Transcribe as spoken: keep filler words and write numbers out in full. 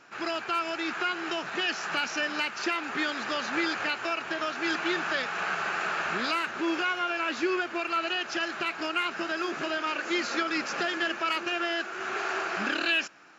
Protagonizando gestas en la Champions dos mil catorce dos mil quince. La jugada de la Juve por la derecha, el taconazo de lujo de Marchisio Lichtsteiner para Tevez.